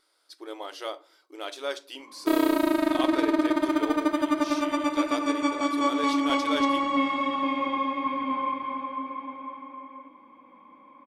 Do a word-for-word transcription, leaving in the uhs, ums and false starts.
spunem așa, în același timp să apere drepturile omului și tratatele internaționale și în același timp